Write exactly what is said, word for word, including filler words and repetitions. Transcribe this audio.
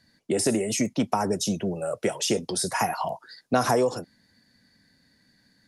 也是连续第八个季度呢表现不是太好。那还有很